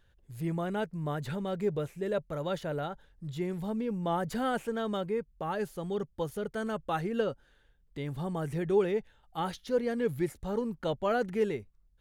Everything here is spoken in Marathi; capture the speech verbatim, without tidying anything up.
विमानात माझ्या मागे बसलेल्या प्रवाशाला जेव्हा मी माझ्या आसनामागे पाय समोर पसरताना पाहिलं तेव्हा माझे डोळे आश्चर्याने विस्फारून कपाळात गेले.